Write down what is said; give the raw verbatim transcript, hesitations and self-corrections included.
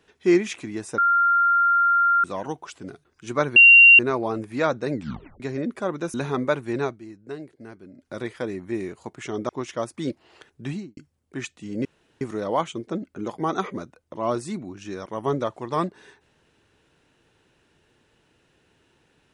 هێریش کردیە سەر زارۆ کوشتنە ji ber vêna wan viya deng gehînin kar bi dest li hember vêna bêdeng nebin rêxerê vê xwepêşanda Koçkaspî duhî piştî nîvroya Washington Luqman Ehmed razî bû ji revanda Kurdan